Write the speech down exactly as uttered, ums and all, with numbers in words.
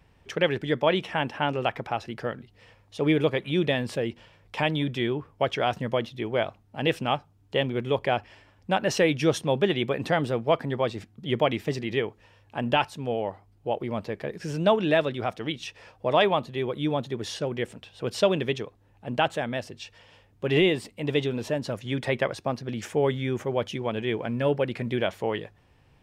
whatever it is, but your body can't handle that capacity currently. So we would look at you then and say, can you do what you're asking your body to do well? And if not, then we would look at not necessarily just mobility, but in terms of what can your body, your body physically do. And that's more what we want to, because there's no level you have to reach. What I want to do, what you want to do is so different. So it's so individual, and that's our message. But it is individual in the sense of you take that responsibility for you, for what you want to do, and nobody can do that for you.